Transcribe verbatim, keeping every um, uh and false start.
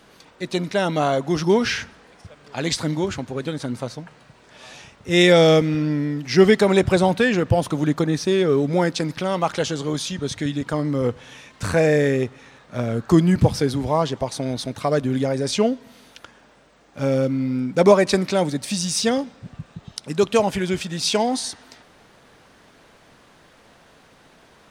Étienne Klein à ma gauche-gauche, à l'extrême gauche, on pourrait dire d'une certaine façon. Et euh, je vais quand même les présenter, je pense que vous les connaissez, euh, au moins Étienne Klein, Marc Lachaiseray aussi, parce qu'il est quand même euh, très euh, connu pour ses ouvrages et par son, son travail de vulgarisation. Euh, d'abord Étienne Klein, vous êtes physicien et docteur en philosophie des sciences.